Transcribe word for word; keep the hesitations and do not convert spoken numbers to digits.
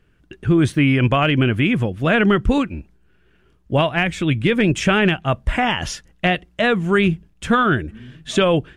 who is the embodiment of evil, Vladimir Putin, while actually giving China a pass at every turn. So